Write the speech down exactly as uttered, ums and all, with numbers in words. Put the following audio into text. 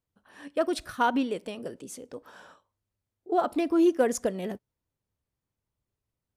या कुछ खा भी लेते हैं गलती से, तो वो अपने को ही कर्ज़ करने लगते